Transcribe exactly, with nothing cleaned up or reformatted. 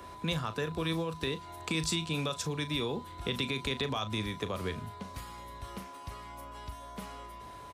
আপনি হাতের পরিবর্তে কেচি কিংবা ছুরি দিয়েও এটিকে কেটে বাদ দিয়ে দিতে পারবেন।